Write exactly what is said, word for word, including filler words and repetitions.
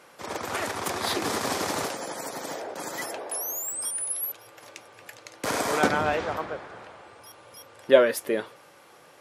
Una nada esa, Hamper. Ya ves, tío.